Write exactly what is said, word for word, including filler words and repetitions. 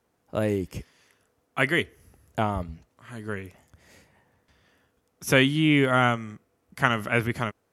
Like, I agree. Um, I agree. So you um, kind of, as we kind of